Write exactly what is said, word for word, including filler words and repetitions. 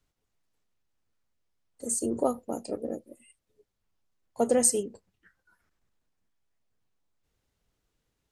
De cinco a cuatro creo que. Cuatro a cinco.